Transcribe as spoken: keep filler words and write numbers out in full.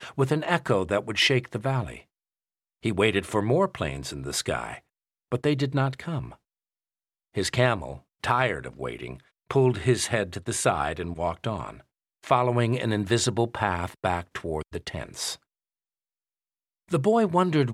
with an echo that would shake the valley. He waited for more planes in the sky, but they did not come. His camel, tired of waiting, pulled his head to the side and walked on, following an invisible path back toward the tents. The boy wondered